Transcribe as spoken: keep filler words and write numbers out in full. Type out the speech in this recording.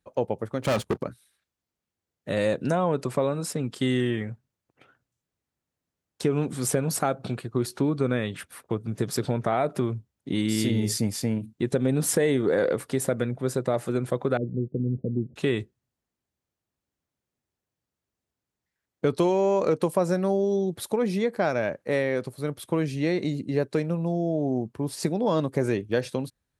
Opa, pode continuar, desculpa. É, não, eu tô falando assim que, que eu não- você não sabe com o que que eu estudo, né? A gente ficou um tempo sem contato Sim, e, sim, sim. e também não sei. é, Eu fiquei sabendo que você tava fazendo faculdade, mas eu também não sabia o quê. Eu tô, eu tô fazendo psicologia, cara. É, eu tô fazendo psicologia e, e já tô indo no, pro segundo ano, quer dizer, já estou no